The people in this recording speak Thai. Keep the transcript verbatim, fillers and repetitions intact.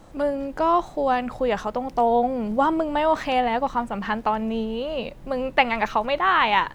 มึงก็ควรคุยกับเขาตรงๆว่ามึงไม่โอเคแล้วกับความสัมพันธ์ตอนนี้มึงแต่งงานกับเขาไม่ได้อ่ะ